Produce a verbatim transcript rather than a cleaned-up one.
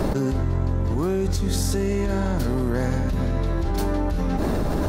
The words you say are right.